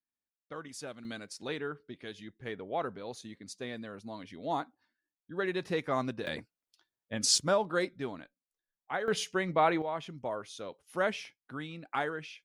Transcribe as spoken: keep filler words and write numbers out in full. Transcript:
thirty-seven minutes later, because you pay the water bill so you can stay in there as long as you want, you're ready to take on the day and smell great doing it. Irish Spring Body Wash and Bar Soap. Fresh, green, Irish,